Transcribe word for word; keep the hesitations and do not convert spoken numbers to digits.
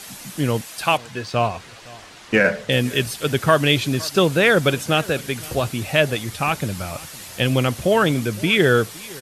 you know, top this off. Yeah. And it's the carbonation is still there, but it's not that big fluffy head that you're talking about. And when I'm pouring the beer,